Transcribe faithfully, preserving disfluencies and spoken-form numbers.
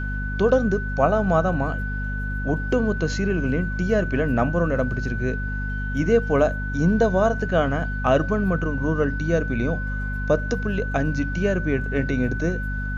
தொடர்ந்து பல மாதமாக ஒட்டுமொத்த சீரியல்களையும் டிஆர்பியில் நம்பர் ஒன் இடம் பிடிச்சிருக்கு. இதே போல் இந்த வாரத்துக்கான அர்பன் மற்றும் ரூரல் டிஆர்பிலையும் பத்து புள்ளி அஞ்சு டிஆர்பி ரேட்டிங் எடுத்து